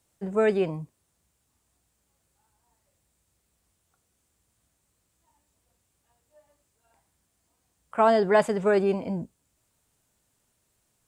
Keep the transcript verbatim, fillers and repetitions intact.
virgin. Crowned Blessed Virgin in